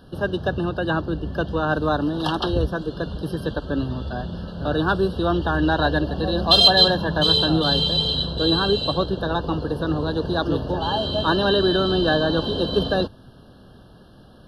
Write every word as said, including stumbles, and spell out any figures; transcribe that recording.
ऐसा दिक्कत नहीं होता जहाँ पे दिक्कत हुआ हरिद्वार में, यहाँ पे ऐसा दिक्कत किसी सेटअप पे नहीं होता है। और यहाँ भी शिवम टांडा, राजन कटेरी और बड़े बड़े सेटअप है, संजू आए थे, तो यहाँ भी बहुत ही तगड़ा कंपटीशन होगा जो कि आप लोग को आने वाले वीडियो में मिल जाएगा, जो कि इक्कीस तारीख